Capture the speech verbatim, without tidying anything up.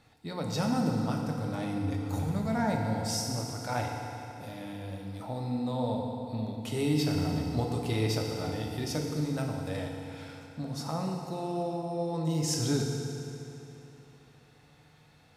要は邪魔でも全くないんで、このぐらいの質の高い、えー、日本のもう経営者がね、元経営者とかねいらっしゃる国なので、もう参考にする